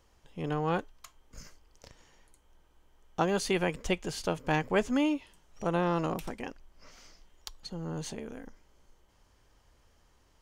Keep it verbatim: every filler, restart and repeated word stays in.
You know what? I'm going to see if I can take this stuff back with me, but I don't know if I can. So I'm going to save there.